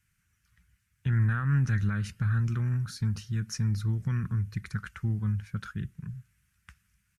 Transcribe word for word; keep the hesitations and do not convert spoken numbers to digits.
Im Namen der Gleichbehandlung sind hier Zensoren und Diktatoren vertreten.